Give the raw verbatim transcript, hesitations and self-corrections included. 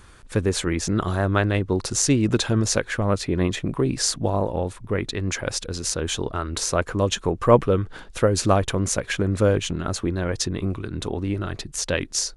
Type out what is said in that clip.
For this reason, I am unable to see that homosexuality in ancient Greece, while of great interest as a social and psychological problem, throws light on sexual inversion as we know it in England or the United States.